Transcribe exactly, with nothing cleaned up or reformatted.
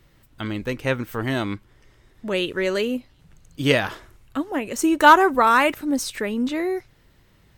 I mean, thank heaven for him. Wait, really? Yeah. Oh my god, so you got a ride from a stranger?